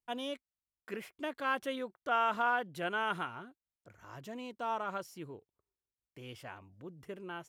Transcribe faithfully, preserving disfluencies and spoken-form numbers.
अनेक कृष्णकाचयुक्ताः जनाः राजनेतारः स्युः, तेषां बुद्धिर्नास्ति।